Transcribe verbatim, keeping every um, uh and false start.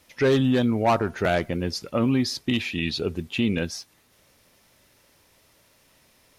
The Australian water dragon is the only species of the genus